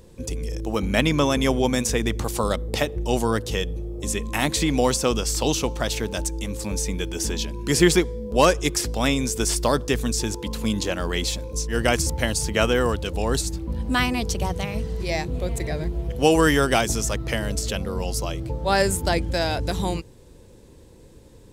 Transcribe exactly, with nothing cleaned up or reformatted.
it. But when many millennial women say they prefer a pet over a kid, is it actually more so the social pressure that's influencing the decision? Because here's the what explains the stark differences between generations? Your guys' parents together or divorced? Mine are together. Yeah, both together. What were your guys' like parents' gender roles like? Was like the the home